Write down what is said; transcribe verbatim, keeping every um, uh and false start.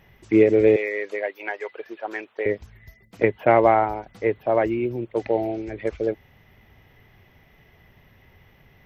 piel de, de gallina. Yo precisamente estaba, estaba allí junto con el jefe de